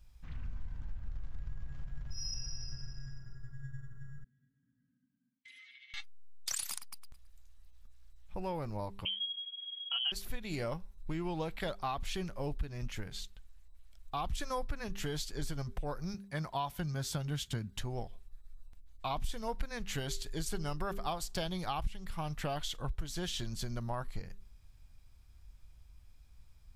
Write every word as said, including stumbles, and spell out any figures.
Hello and welcome. In this video, we will look at option open interest. Option open interest is an important and often misunderstood tool. Option open interest is the number of outstanding option contracts or positions in the market.